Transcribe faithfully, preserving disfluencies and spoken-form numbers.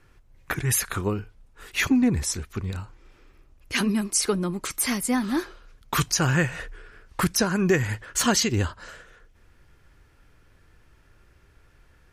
그래서 그걸 흉내냈을 뿐이야. 변명치곤 너무 구차하지 않아? 구차해. 구차한데 사실이야.